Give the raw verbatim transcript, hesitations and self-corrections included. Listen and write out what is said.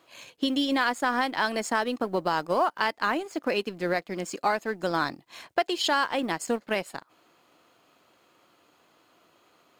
Hindi inaasahan ang nasabing pagbabago at ayon sa creative director na si Arthur Galan, pati siya ay nasurpresa.